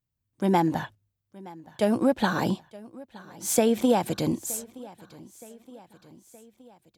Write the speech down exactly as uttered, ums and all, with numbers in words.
Remember, remember, don't reply, don't reply, save the evidence, save the evidence, save the evidence, save the evidence.